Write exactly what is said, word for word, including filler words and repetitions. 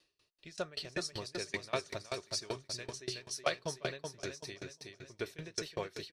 Dieser Mechanismus der Signaltransduktion nennt sich Zwei-Komponenten-System und befindet sich häufig